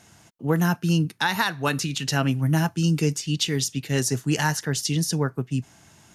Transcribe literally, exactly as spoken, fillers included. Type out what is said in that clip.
we're not being, I had one teacher tell me, we're not being good teachers because if we ask our students to work with people,